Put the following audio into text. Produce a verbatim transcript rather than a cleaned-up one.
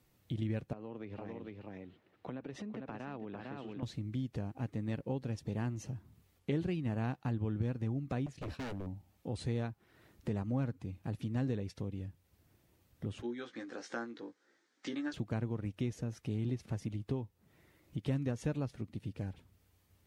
y libertador de Israel. de Israel. Con la presente, Con la parábola, presente parábola Jesús nos invita a tener otra esperanza. Él reinará al volver de un país lejano, o sea, de la muerte, al final de la historia. Los suyos, mientras tanto, tienen a su cargo riquezas que Él les facilitó y que han de hacerlas fructificar.